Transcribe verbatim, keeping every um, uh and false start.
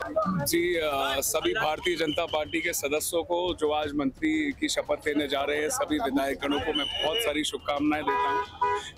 जी सभी भारतीय जनता पार्टी के सदस्यों को जो आज मंत्री की शपथ लेने जा रहे हैं, सभी विधायकगणों को मैं बहुत सारी शुभकामनाएं देता हूं।